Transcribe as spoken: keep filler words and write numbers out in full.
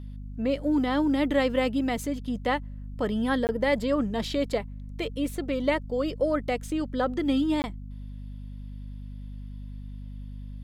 में हुनै हुनै ड्राइवरै गी मैसेज कीता ऐ पर इ'यां लगदा ऐ जे ओह् नशे च ऐ ते इस बेल्लै कोई होर टैक्सी उपलब्ध नेईं ऐ।